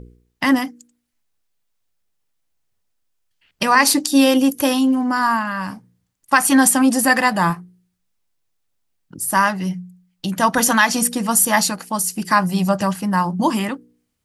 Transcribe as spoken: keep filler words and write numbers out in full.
É, né? Eu acho que ele tem uma fascinação em desagradar, sabe? Então, personagens que você achou que fosse ficar vivo até o final morreram.